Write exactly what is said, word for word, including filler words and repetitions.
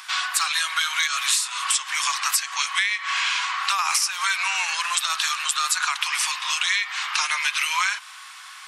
ძალიან ბევრი არის მსოფლიო ხალხთა ცეკვები და ასევე ნუ ორმოცდაათი ორმოცდაათზე ქართული ფოლკლორი თანამედროვე